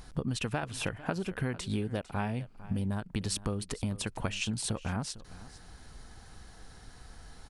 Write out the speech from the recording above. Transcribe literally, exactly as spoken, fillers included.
But Mister Vavasor, has it occurred to you that I may not be disposed to answer questions so asked?